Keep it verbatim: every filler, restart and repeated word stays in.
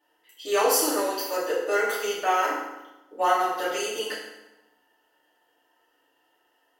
He also wrote for the Berkeley Bar, one of the leading